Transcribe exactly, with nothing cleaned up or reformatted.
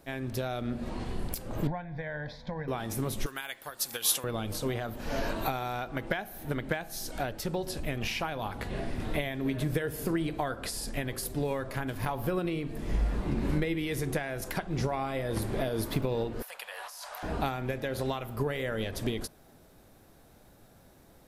and um, run their storylines, the most dramatic parts of their storylines. So we have uh, Macbeth, the Macbeths, uh, Tybalt, and Shylock, and we do their three arcs and explore kind of how villainy maybe isn't as cut and dry as as people think it is. Um, that there's a lot of gray area to be explored.